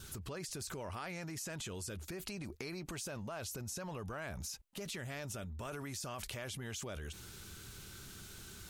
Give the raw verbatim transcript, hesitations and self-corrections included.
the place to score high-end essentials at fifty to eighty percent less than similar brands. Get your hands on buttery soft cashmere sweaters